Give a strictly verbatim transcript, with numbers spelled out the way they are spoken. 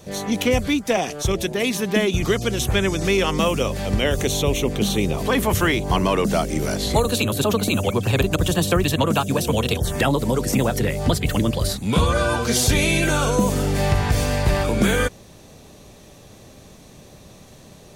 You can't beat that. So today's the day you grip it and spin it with me on Moto, America's social casino. Play for free on moto dot u s. Moto Casino is a social casino. Void where prohibited. No purchase necessary. Visit moto dot u s for more details. Download the Moto Casino app today. Must be twenty-one plus. Moto Casino. America.